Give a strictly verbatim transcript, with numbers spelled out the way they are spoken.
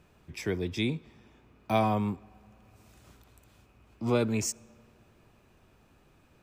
trilogy. Um, let me